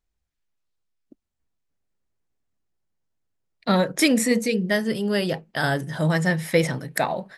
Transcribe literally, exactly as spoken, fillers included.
呃，近是近，但是因为亚呃合欢山非常的高，